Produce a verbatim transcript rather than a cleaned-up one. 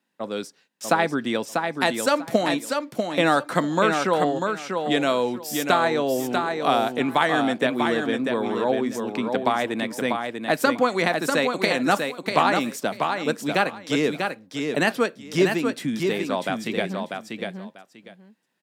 all those cyber deals, cyber at deals. Some point, at some point, in our commercial, in our commercial, you know, you style, style uh, environment uh, that we live in, where we're always looking to buy the next thing. At some point, we have to say, okay, enough buying stuff. Buying stuff. We got to give. We got to give, and that's what Giving Tuesday is all about. See you guys all about. See you guys all about. See you guys.